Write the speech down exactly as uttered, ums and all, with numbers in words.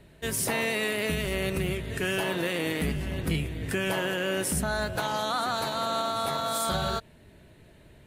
से निकले एक सदा